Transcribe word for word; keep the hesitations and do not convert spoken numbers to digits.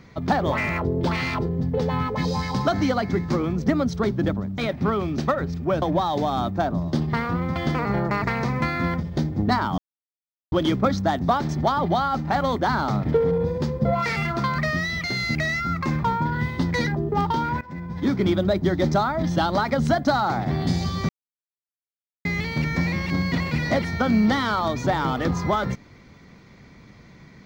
pedal. Let the electric prunes demonstrate the difference. It prunes first with a wah-wah pedal. Now, when you push that box wah-wah pedal down, you can even make your guitar sound like a sitar. It's the now sound. It's what's